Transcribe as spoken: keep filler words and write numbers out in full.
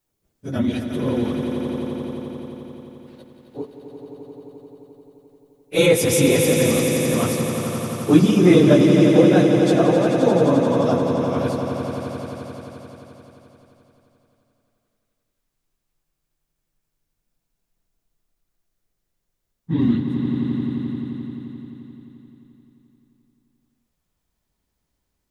Ese sí, ese tema, ese temazo. Oye, ¿de la Lili Bola has escuchado algo o no tanto? No, eso. Mm.